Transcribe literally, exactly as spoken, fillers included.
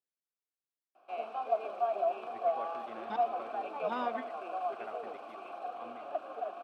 हाँ अभी